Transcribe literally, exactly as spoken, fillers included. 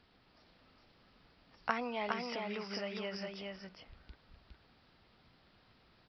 Аня, Алиса, в люк заезать.